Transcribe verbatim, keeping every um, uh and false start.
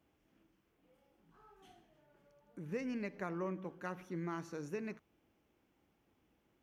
Δεν είναι καλό το καύχημά σας, δεν είναι